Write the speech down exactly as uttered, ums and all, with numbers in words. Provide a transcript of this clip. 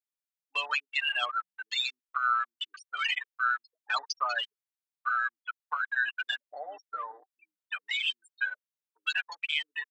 flowing in and out of the main firm to associate firms, outside firms, to partners, and then also donations to political candidates,